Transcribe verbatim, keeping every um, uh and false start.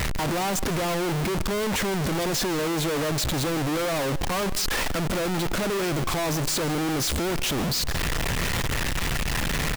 Hablaste de algo que controls the menacing razor against his own virile parts and threatened to cut away the cause of so many misfortunes.